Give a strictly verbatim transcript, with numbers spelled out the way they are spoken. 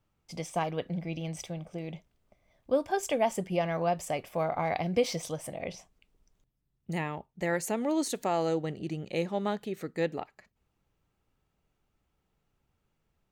to decide what ingredients to include. We'll post a recipe on our website for our ambitious listeners. Now, there are some rules to follow when eating ehomaki for good luck.